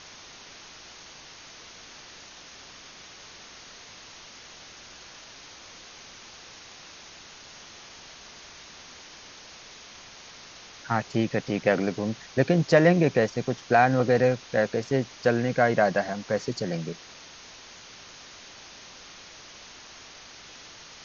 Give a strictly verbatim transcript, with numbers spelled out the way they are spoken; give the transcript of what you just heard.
हाँ ठीक है ठीक है, अगले घूम। लेकिन चलेंगे कैसे, कुछ प्लान वगैरह कै- कैसे चलने का इरादा है, हम कैसे चलेंगे?